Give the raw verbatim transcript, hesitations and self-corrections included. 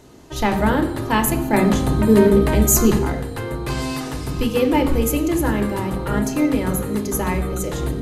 Chevron, Classic French, Moon, and Sweetheart. Begin by placing Design Guide onto your nails in the desired position.